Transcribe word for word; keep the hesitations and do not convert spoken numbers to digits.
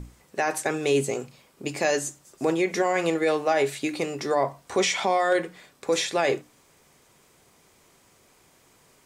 That's amazing, because when you're drawing in real life, you can draw push hard, push light.